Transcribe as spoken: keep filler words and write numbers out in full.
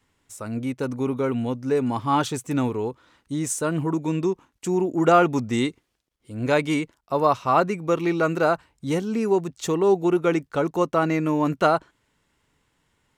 ಸಂಗೀತದ್ ಗುರುಗಳ್ ಮೊದ್ಲೇ ಮಹಾಶಿಸ್ತಿನವ್ರು, ಈ ಸಣ್ ಹುಡುಗುಂದು ಚೂರು ಉಡಾಳ್ ಬುದ್ಧಿ, ಹಿಂಗಾಗಿ ಅವಾ ಹಾದಿಗ್ ಬರ್ಲಿಲ್ಲಂದ್ರ ಯಲ್ಲಿ ಒಬ್ ಛೊಲೋ ಗುರುಗಳಿಗ್ ಕಳ್ಕೋತಾನೇನೂ ಅಂತ.